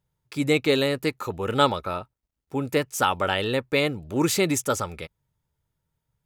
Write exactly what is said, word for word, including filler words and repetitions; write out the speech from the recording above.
कितें केलें तें खबर ना म्हाका, पूण तें चाबडायल्लें पेन बुरशें दिसता सामकें.